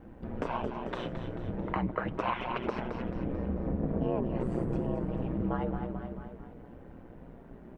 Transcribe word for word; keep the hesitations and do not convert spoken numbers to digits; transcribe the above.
Take and protect. You're stealing my